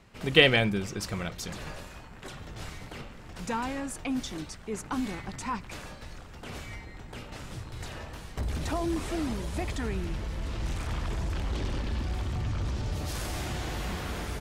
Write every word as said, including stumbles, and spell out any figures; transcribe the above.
The game end is, is coming up soon. Dire's Ancient is under attack. Tong Fu victory.